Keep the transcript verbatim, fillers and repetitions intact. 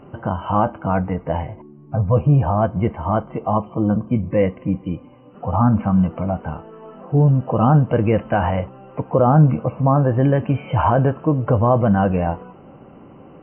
का हाथ काट देता है, और वही हाथ जिस हाथ से आप सल्लम की बैत की थी, कुरान सामने पड़ा था, खून कुरान पर गिरता है, तो कुरान भी उस्मान रज़ियल्लाहु की शहादत को गवाह बना गया।